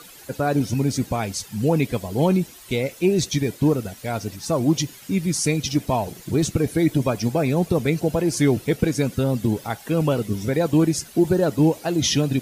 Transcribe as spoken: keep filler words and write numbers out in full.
Secretários municipais Mônica Valoni, que é ex-diretora da Casa de Saúde, e Vicente de Paulo. O ex-prefeito Vadinho Baião também compareceu, representando a Câmara dos Vereadores, o vereador Alexandre